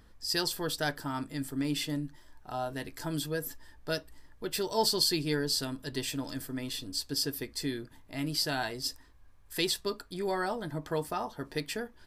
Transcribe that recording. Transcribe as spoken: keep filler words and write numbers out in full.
Salesforce dot com information uh, that it comes with, but what you'll also see here is some additional information specific to Annie Tsai's Facebook U R L in her profile, her picture,